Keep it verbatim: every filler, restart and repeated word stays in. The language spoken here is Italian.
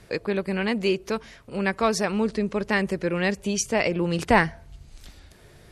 E quello che non ha detto, una cosa molto importante per un artista è l'umiltà.